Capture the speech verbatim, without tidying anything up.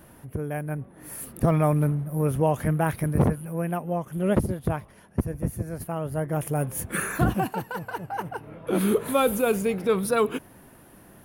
until then, and turned around and was walking back, and they said, "Why not walking the rest of the track?" I said, "This is as far as I got, lads." Fantastic stuff. So